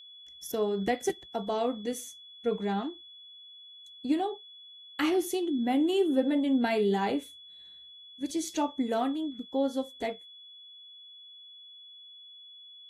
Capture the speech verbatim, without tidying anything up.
So that's it about this program. You know, I have seen many women in my life which stop learning because of that